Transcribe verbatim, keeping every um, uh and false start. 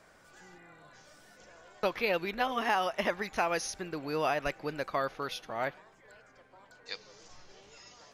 Okay, we know how every time I spin the wheel, I like win the car first try.